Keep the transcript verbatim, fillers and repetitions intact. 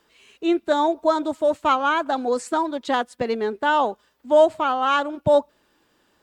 Então, quando for falar da moção do teatro experimental, vou falar um pouco